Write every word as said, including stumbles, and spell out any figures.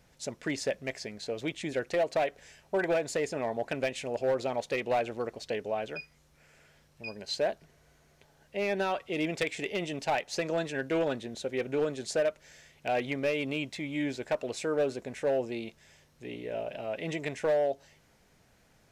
some preset mixing. So as we choose our tail type, we're going to go ahead and say it's a normal, conventional, horizontal stabilizer, vertical stabilizer. And we're going to set. And now it even takes you to engine type, single engine or dual engine. So if you have a dual engine setup, uh, you may need to use a couple of servos to control the, the uh, uh, engine control.